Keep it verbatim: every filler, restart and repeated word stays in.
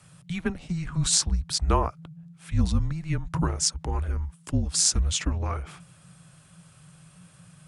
Even he who sleeps not feels a medium press upon him full of sinister life.